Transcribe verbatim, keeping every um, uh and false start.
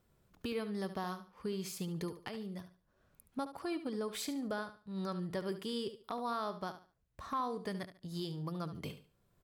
ꯄꯤꯔꯝꯂꯕ ꯍꯨꯏꯁꯤꯡꯗꯨ ꯑꯩꯅ ꯃꯈꯣꯏꯕꯨ ꯂꯧꯁꯤꯟꯕ ꯉꯝꯗꯕꯒꯤ ꯑꯋꯥꯕ ꯐꯥꯎꯗꯅ ꯌꯦꯡꯕ ꯉꯝꯗꯦ꯫